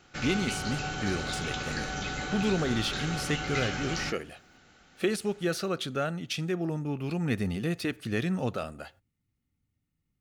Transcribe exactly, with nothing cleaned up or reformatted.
Yeni ismi duyurulması bekleniyor. Bu duruma ilişkin sektörel görüş şöyle. Facebook yasal açıdan içinde bulunduğu durum nedeniyle tepkilerin odağında.